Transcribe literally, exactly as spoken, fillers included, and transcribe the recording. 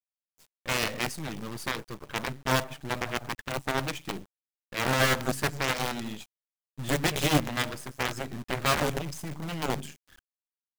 É, é isso mesmo. Você, eu acabei de dar uma pesquisada rápida que não foi besteira. Ela, você faz dividido, né? Você faz intervalo de vinte e cinco minutos.